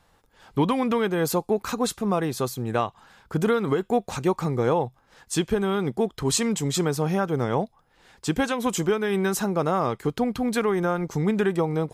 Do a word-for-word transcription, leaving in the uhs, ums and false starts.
노동운동에 대해서 꼭 하고 싶은 말이 있었습니다. 그들은 왜 꼭 과격한가요? 집회는 꼭 도심 중심에서 해야 되나요? 집회 장소 주변에 있는 상가나 교통통제로 인한 국민들이 겪는